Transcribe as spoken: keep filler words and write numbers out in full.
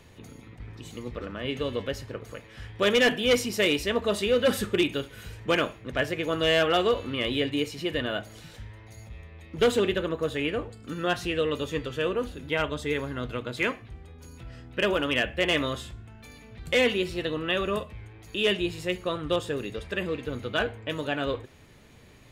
Y sin ningún problema, he ido dos veces creo que fue. Pues mira, dieciséis, hemos conseguido dos euritos. Bueno, me parece que cuando he hablado, mira, y el diecisiete nada. Dos euritos que hemos conseguido. No ha sido los doscientos euros, ya lo conseguiremos en otra ocasión. Pero bueno, mira, tenemos el diecisiete con un euro y el dieciséis con dos euritos. Tres euritos en total, hemos ganado